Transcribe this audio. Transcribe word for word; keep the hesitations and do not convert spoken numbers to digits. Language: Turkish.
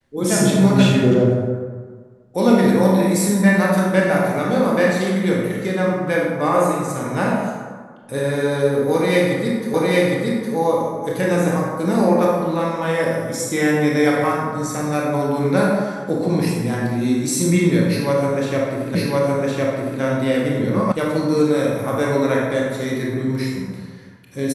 Hocam şimdi İsim bir şey orada gören. olabilir. O isim ben, hatır, ben de hatırlamıyorum ama ben şeyi biliyorum. Türkiye'de de bazı insanlar e, oraya gidip oraya gidip o ötenazi hakkını orada kullanmaya isteyen ya da yapan insanların olduğunda okumuştum. Yani e, isim bilmiyorum. Şu vatandaş yaptı filan, şu vatandaş yaptı filan diye bilmiyorum ama yapıldığını haber olarak ben şeyde duymuştum. E,